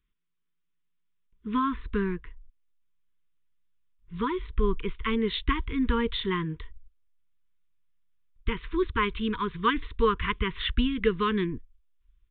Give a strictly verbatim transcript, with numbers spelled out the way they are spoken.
Wolfsburg. Wolfsburg ist eine Stadt in Deutschland. Das Fußballteam aus Wolfsburg hat das Spiel gewonnen.